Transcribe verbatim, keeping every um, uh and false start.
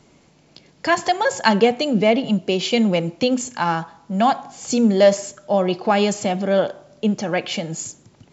Customers are getting very impatient when things are not seamless or require several interactions.